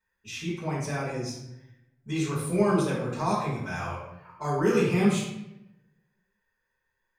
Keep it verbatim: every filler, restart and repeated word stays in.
she points out is these reforms that we're talking about are really hamstringing